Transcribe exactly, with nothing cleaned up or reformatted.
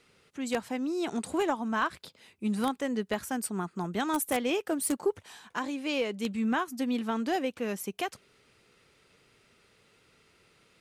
Plusieurs familles ont trouvé leur marque. Une vingtaine de personnes sont maintenant bien installées, comme ce couple arrivé début mars deux mille vingt-deux avec ses quatre